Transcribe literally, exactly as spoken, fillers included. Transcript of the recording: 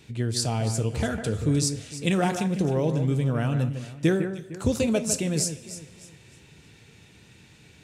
figure-sized little character who is interacting with the world and moving around. And the cool thing about this game is